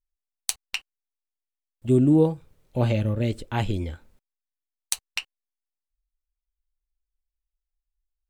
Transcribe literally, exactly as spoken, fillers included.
Jo-Luo ohero rech ahinya.